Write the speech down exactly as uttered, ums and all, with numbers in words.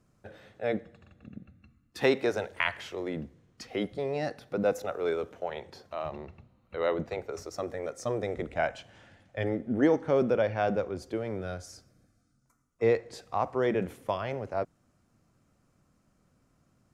And take isn't actually taking it, but that's not really the point. Um, I would think this is something that something could catch. And real code that I had that was doing this, it operated fine without